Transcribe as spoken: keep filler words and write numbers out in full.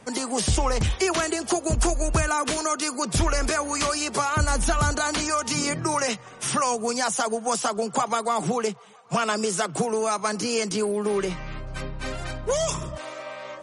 ndikusule iwe ndi nkhuku nkhuku bwela kuno tikudzule mbewu yoyipa anadzala ndani yoti idule flow kunyasa kuposa kunkhwapa kwa hule mwana miza gulu apa ndiye ndi ulule. Woo!